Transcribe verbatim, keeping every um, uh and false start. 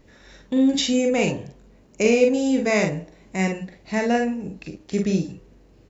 Ng Chee Meng Amy Van and Helen Gilbey